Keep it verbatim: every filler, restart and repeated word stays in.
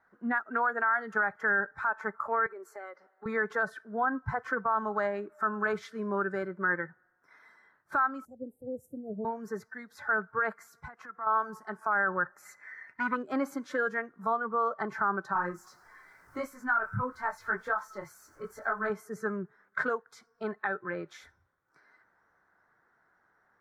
Northern Ireland director Patrick Corrigan said, "We are just one petrol bomb away from racially motivated murder." Families have been forced from their homes as groups hurl bricks, petrol bombs and fireworks, leaving innocent children vulnerable and traumatised. This is not a protest for justice, it's a racism cloaked in outrage.